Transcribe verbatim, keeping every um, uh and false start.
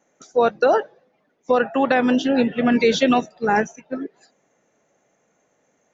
for the for two-dimensional implementation of classical